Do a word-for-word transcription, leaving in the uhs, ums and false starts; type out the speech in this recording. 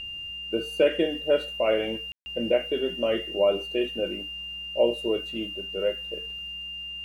The second test firing, conducted at night while stationary, also achieved a direct hit.